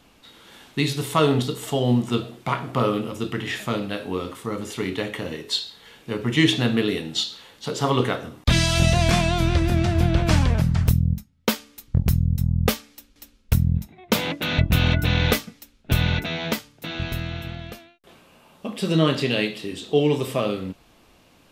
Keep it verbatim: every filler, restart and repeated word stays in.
These are the phones that formed the backbone of the British phone network for over three decades. They were produced in their millions, so let's have a look at them. Up to the nineteen eighties, all of the phones